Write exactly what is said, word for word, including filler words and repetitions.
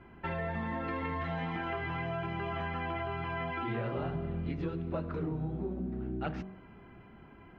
Пиала идет по кругу.